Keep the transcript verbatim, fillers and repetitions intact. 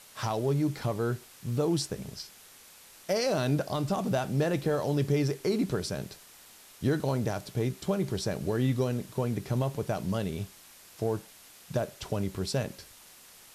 How will you cover those things? And on top of that, Medicare only pays eighty percent. You're going to have to pay twenty percent. Where are you going, going to come up with that money for that twenty percent?